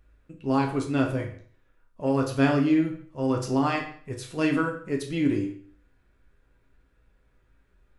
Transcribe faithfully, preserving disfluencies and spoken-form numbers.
Life was nothing. All its value, all its light, its flavor, its beauty.